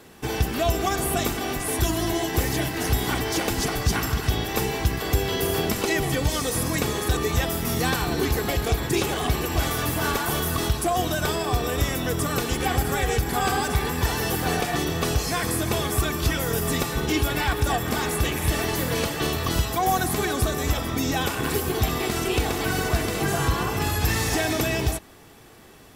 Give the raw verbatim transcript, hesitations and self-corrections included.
No one say school pigeon. Cha-cha-cha. If you want to squeeze us at the F B I, we can make a deal. Told it all, and in return you got a credit card. Maximum security, even after plastic surgery. Go on and squeeze at the F B I. We can make a deal. Gentlemen.